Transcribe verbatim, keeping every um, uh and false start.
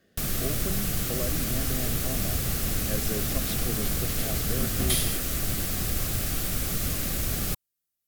open, bloody hand-to-hand combat as the Trump supporters push past barricades